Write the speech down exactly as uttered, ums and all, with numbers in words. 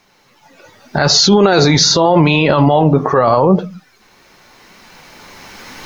As soon as he saw me among the crowd